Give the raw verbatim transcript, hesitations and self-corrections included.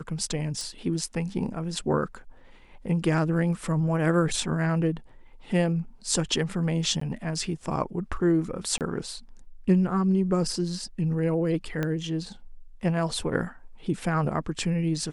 circumstance, he was thinking of his work and gathering from whatever surrounded him such information as he thought would prove of service. In omnibuses, in railway carriages, and elsewhere, he found opportunities of